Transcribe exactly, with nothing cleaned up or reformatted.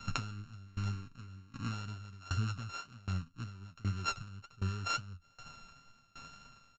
and, and, and, and not a lot of his best, uh, you know, record of his career. So